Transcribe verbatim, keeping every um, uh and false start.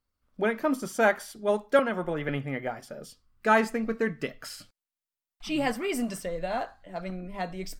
When it comes to sex, well, don't ever believe anything a guy says. Guys think with their dicks. She has reason to say that, having had the ex-